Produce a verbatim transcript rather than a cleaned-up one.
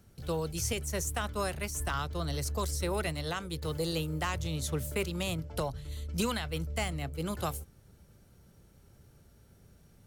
Di Sezza è stato arrestato nelle scorse ore nell'ambito delle indagini sul ferimento di una ventenne avvenuto a